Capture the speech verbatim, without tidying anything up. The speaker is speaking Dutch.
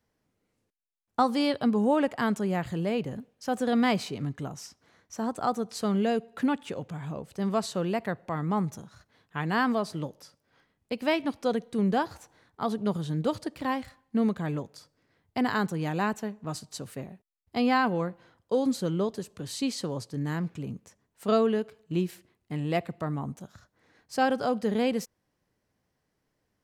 Alweer een behoorlijk aantal jaar geleden zat er een meisje in mijn klas. Ze had altijd zo'n leuk knotje op haar hoofd en was zo lekker parmantig. Haar naam was Lot. Ik weet nog dat ik toen dacht, als ik nog eens een dochter krijg, noem ik haar Lot. En een aantal jaar later was het zover. En ja hoor, onze Lot is precies zoals de naam klinkt. Vrolijk, lief en lekker parmantig. Zou dat ook de reden zijn